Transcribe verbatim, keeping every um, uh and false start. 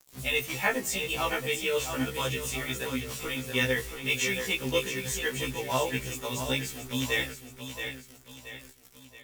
And if you haven't seen the other videos from the budget series that we've been putting together, make sure you take a look at the description below because those links will be there.